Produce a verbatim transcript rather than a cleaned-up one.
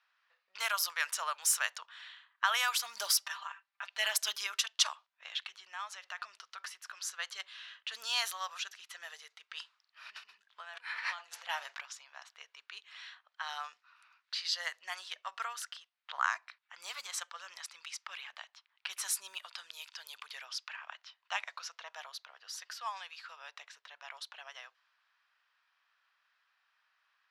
nerozumiem celému svetu. Ale ja už som dospelá. A teraz to dievča čo? Vieš, keď je naozaj v takomto toxickom svete, čo nie je zle, lebo všetky chceme vedieť tipy. Len hlavne zdravé, prosím vás, tie tipy. Um, čiže na nich je obrovský tlak a nevedia sa podľa mňa s tým vysporiadať, keď sa s nimi o tom niekto nebude rozprávať. Tak, ako sa treba rozprávať o sexuálnej výchove, tak sa treba rozprávať aj o